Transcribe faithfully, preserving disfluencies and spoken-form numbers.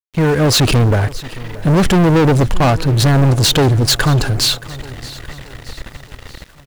Here Elsie came back, and lifting the lid of the pot, examined the state of its contents.